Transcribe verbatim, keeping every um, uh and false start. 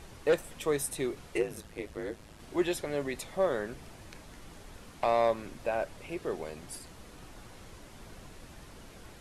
if choice two is paper, we're just going to return um, that paper wins.